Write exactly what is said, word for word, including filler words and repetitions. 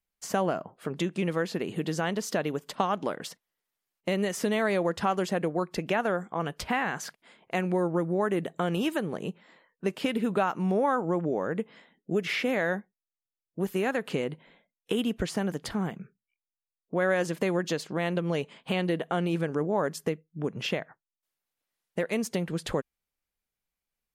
Cello from Duke University, who designed a study with toddlers. In this scenario where toddlers had to work together on a task and were rewarded unevenly, the kid who got more reward would share with the other kid eighty percent of the time. Whereas if they were just randomly handed uneven rewards, they wouldn't share. Their instinct was toward